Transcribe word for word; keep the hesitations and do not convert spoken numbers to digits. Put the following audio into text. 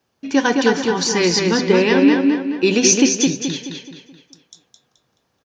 Littérature française moderne et l'esthétique.